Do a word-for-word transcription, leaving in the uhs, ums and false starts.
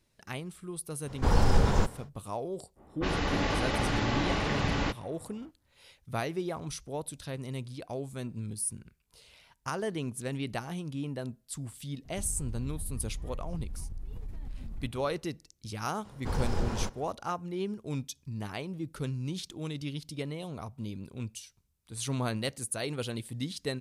Einfluss, dass er den Verbrauch hochbringt. Das heißt, dass wir mehr Energie brauchen, weil wir ja, um Sport zu treiben, Energie aufwenden müssen. Allerdings, wenn wir dahin gehen, dann zu viel essen, dann nutzt uns der Sport auch nichts. Bedeutet, ja, wir können ohne Sport abnehmen und nein, wir können nicht ohne die richtige Ernährung abnehmen. Und das ist schon mal ein nettes Zeichen wahrscheinlich für dich, denn